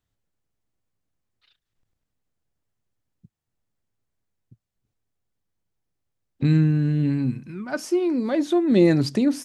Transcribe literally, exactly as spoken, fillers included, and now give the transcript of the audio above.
Hum, assim, mais ou menos. Tem os